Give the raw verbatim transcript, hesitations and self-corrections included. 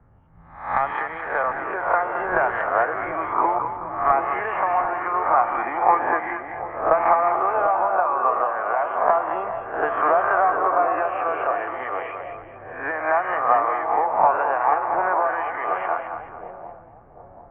مسیری سنگین در نظر پیروزگو، مسیر شمال جنوب محدودی خودسری و تردد روان در آزادراه رشت سنگین به صورت رفت و برگشت را شاهد می‌باشید. ضمناً محورهای کوه حاضر هر گونه بارش می‌باشند.